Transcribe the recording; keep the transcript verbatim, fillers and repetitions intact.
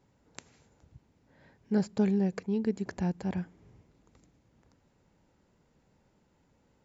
настольная книга диктатора